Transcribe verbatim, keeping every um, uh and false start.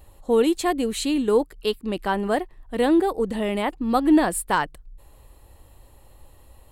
होळीच्या दिवशी लोक एकमेकांवर रंग उधळण्यात मग्न असतात.